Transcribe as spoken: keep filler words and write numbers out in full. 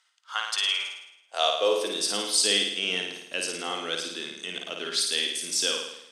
hunting. Uh, both in his home state and as a non-resident in other states. And so